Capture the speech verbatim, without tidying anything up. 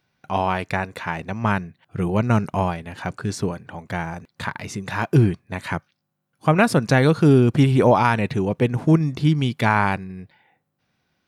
oil การขายน้ำมันหรือว่า non oil นะครับคือส่วนของการขายสินค้าอื่นนะครับความน่าสนใจก็คือ พี ที โอ อาร์ เนี่ยถือว่าเป็นหุ้นที่มีการ